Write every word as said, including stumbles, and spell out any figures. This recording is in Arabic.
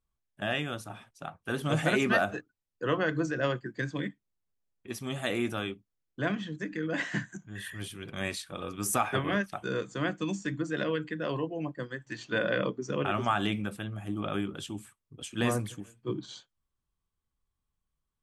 ايوه صح صح. طب اسمه بس يوحى انا ايه سمعت بقى؟ ربع الجزء الاول كده كان اسمه ايه؟ اسمه يوحى ايه طيب؟ لا مش هفتكر بقى. مش مش ماشي خلاص، بس صح برضه سمعت صح. سمعت نص الجزء الاول كده او ربعه، ما كملتش لا الجزء الاول حرام الجزء. عليك، ده فيلم حلو قوي، يبقى شوف يبقى شو ما لازم تشوف. كملتوش.